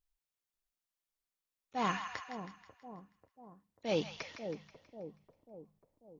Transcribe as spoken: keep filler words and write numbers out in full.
back, fake,